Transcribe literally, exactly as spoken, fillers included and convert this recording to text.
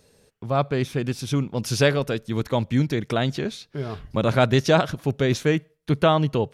waar P S V dit seizoen... Want ze zeggen altijd, je wordt kampioen tegen de kleintjes. Ja. Maar dat gaat dit jaar voor P S V totaal niet op.